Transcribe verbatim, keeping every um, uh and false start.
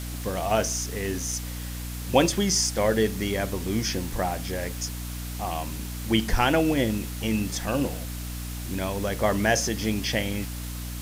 for us is once we started the Evolution Project, um, we kind of went internal, you know, like our messaging changed.